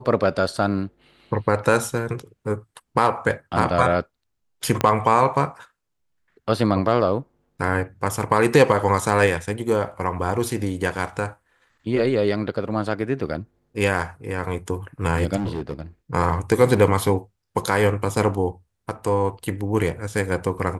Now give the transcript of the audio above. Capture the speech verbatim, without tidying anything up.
perbatasan Perbatasan eh, Palpe apa antara Simpang Pal Pak. oh Simpang Pal tahu? Nah, Pasar Pal itu ya Pak, kalau nggak salah ya. Saya juga orang baru sih di Jakarta. Iya iya yang dekat rumah sakit itu kan? Ya, yang itu. Nah, Ya itu. kan di situ kan. Nah, itu kan sudah masuk Pekayon Pasar Bo atau Cibubur ya. Saya nggak tahu kurang